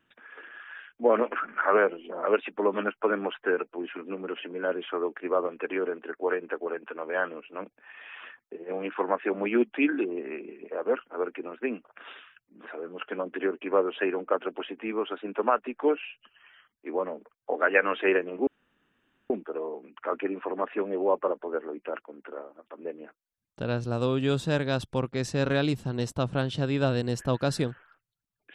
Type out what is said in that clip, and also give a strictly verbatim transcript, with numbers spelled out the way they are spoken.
Bueno, a ver, a ver se si polo menos podemos ter pois os números similares ao do cribado anterior entre cuarenta e cuarenta e nove anos, non? É unha información moi útil e a ver, a ver que nos din. Sabemos que no anterior cribado saíron catro positivos asintomáticos e, bueno, o galla non saíra ningún, pero calquer información é boa para poder loitar contra a pandemia. Trasladoulle o Sergas porque se realiza nesta franxa de idade nesta ocasión?